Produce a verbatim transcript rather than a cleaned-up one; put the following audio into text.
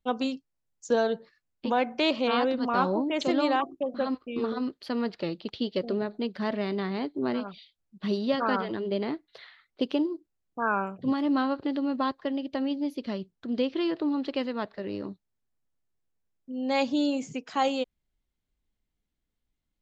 अभी सर एक बर्थडे है, बात अभी माँ को बताओ, कैसे चलो निराश कर हम सकती हूँ। हम समझ गए कि ठीक है, तुम्हें अपने घर रहना है, तुम्हारे हाँ भैया का हाँ जन्मदिन है, लेकिन हाँ। तुम्हारे माँ बाप ने तुम्हें बात करने की तमीज नहीं सिखाई। तुम देख रही हो तुम हमसे कैसे बात कर रही हो। नहीं सिखाइए।